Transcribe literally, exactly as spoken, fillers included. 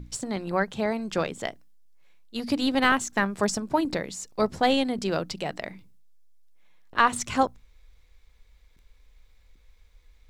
person in your care enjoys it. You could even ask them for some pointers or play in a duo together. Ask help